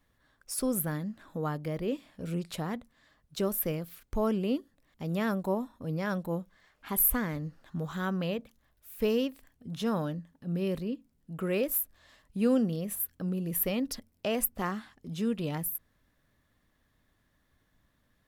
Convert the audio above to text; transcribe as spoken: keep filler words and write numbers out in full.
Susan, Wangari, Richard, Joseph, Pauline, Anyango, Onyango, Hassan, Mohammed, Faith, John, Mary, Grace, Eunice, Millicent, Esther, Julius.